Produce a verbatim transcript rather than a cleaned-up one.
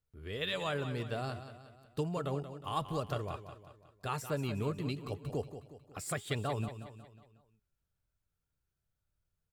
వేరే వాళ్ళ మీద తుమ్మడం ఆపు అథర్వ. కాస్త నీ నోటిని కప్పుకో. అసహ్యంగా ఉంది.